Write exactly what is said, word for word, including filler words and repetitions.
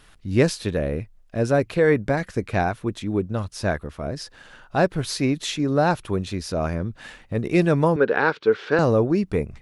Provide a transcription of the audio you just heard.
Yesterday, as I carried back the calf which you would not sacrifice, I perceived she laughed when she saw him, and in a moment after fell a-weeping.